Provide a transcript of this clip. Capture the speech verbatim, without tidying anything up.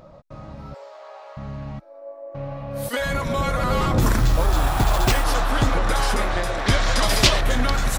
Phantom of the